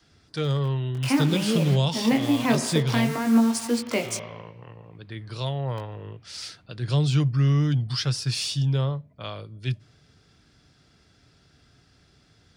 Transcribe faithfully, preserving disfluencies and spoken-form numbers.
Un, c'est un elfe noir, euh, assez grand, euh, avec des grands, euh, des grands yeux bleus, une bouche assez fine, euh, vêtu